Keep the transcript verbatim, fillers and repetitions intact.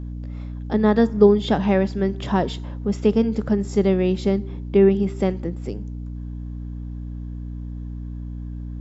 another loan shark harassment charge was taken into consideration during his sentencing